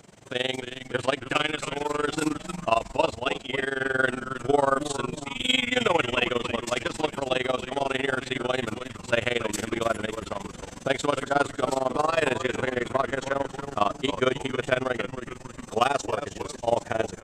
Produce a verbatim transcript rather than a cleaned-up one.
thing. There's like dinosaurs and uh, Buzz Lightyear and dwarfs and you know what Legos look like. Just look for Legos. Come on in here and see William and say hey to him. He'll be glad to make you something. Thanks so much, guys, for coming on by. And as you guys are hearing this podcast channel, uh, eat good, keep it ten ring. Glassware is just all kinds of